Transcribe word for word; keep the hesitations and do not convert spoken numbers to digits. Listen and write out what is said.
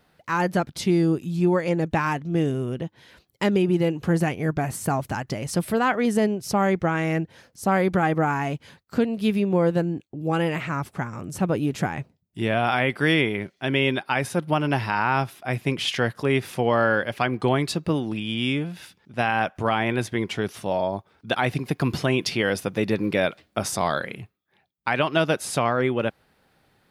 adds up to you were in a bad mood and maybe didn't present your best self that day. So for that reason, sorry, Brian. Sorry, Bri Bri. Couldn't give you more than one and a half crowns. How about you, Trey? Yeah, I agree. I mean, I said one and a half. I think strictly for if I'm going to believe that Brian is being truthful, I think the complaint here is that they didn't get a sorry. I don't know that sorry would have